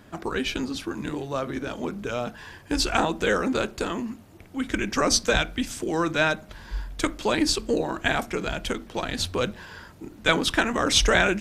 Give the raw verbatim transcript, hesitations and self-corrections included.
Operations is renewal levy that would uh, is out there that um, we could address that before that took place or after that took place. But that was kind of our strategy.